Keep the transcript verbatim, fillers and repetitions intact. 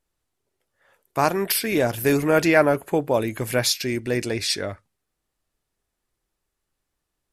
Barn tri ar ddiwrnod i annog pobl i gofrestru i bleidleisio.